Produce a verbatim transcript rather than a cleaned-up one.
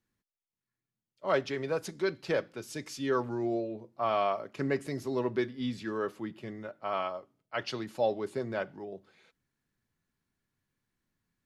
All right, Jamie, that's a good tip. The six-year rule uh, can make things a little bit easier if we can uh, actually fall within that rule.